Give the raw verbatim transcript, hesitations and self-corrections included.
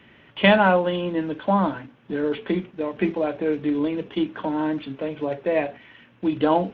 Can I lean in the climb? There's people, there are people out there that do lean a peak climbs and things like that. We don't